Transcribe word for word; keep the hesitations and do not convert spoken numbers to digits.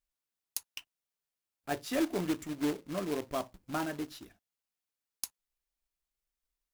Achiel kuom jotugo noluoro pap mana dichiel.